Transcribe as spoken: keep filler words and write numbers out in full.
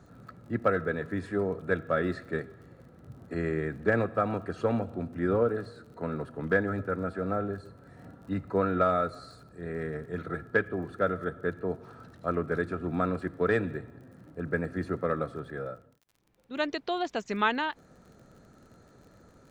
y para el beneficio del país, que eh, denotamos que somos cumplidores con los convenios internacionales y con las, eh, el respeto, buscar el respeto a los derechos humanos y por ende el beneficio para la sociedad. Durante toda esta semana,